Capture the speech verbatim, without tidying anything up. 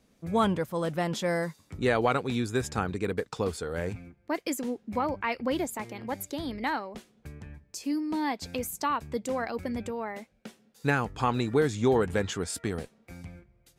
Wonderful adventure. Yeah, why don't we use this time to get a bit closer, eh? What is... Whoa, I, wait a second. What's game? No. Too much. Eh, stop. The door. Open the door. Now, Pomni, where's your adventurous spirit?